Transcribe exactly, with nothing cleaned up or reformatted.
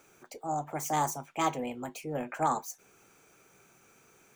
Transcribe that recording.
to all process of gathering mature crops.